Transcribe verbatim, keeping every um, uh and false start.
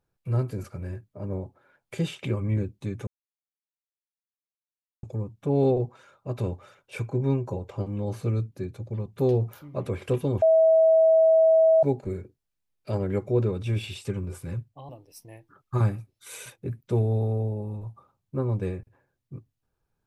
なんていうんですかね、あの、景色を見るっていうところと、あと食文化を堪能するっていうところと、あうんうん。と人とのすごく、あの、旅行では重視してるんですね。ああ、なんですね。はい。えっと、なので、